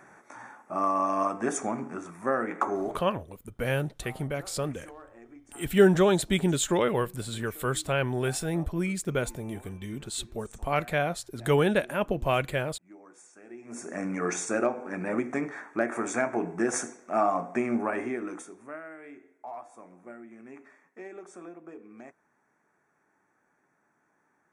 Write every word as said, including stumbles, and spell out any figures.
Uh, this one is very cool. O'Connell of the band Taking Back Sunday. If you're enjoying Speak and Destroy, or if this is your first time listening, please, the best thing you can do to support the podcast is go into Apple Podcasts. Your settings and your setup and everything. Like, for example, this uh, theme right here looks very awesome, very unique. It looks a little bit meh.